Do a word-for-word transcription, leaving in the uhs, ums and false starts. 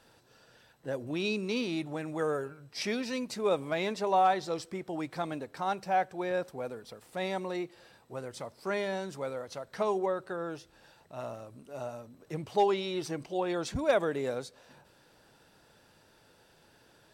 that we need when we're choosing to evangelize those people we come into contact with, whether it's our family, whether it's our friends, whether it's our co-workers, uh, uh, employees, employers, whoever it is.